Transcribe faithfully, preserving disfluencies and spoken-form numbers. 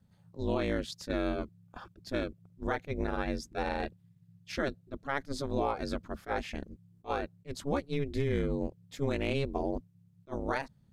lawyers to to recognize that, sure, the practice of law is a profession, but it's what you do to enable the rest